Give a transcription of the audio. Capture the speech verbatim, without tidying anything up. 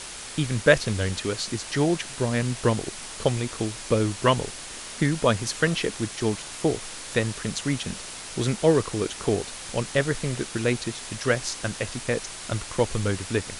Even better known to us is George Brian Brummell, commonly called Beau Brummell, who, by his friendship with George the Fourth, then Prince Regent, was an oracle at court on everything that related to dress and etiquette and the proper mode of living.